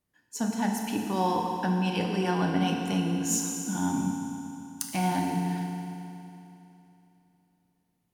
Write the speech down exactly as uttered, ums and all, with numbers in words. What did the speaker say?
Sometimes people immediately eliminate things, um, and